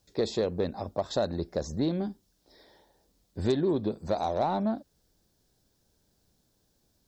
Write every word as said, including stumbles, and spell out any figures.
קשר בין ארפחשד לכסדים, ולוד וארם,